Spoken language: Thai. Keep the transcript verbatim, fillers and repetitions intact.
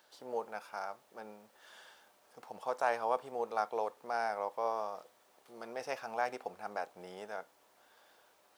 พี่มุดนะครับมันคือผมเข้าใจเขาว่าพี่มุดรักรถมากแล้วก็มันไม่ใช่ครั้งแรกที่ผมทำแบบนี้แต่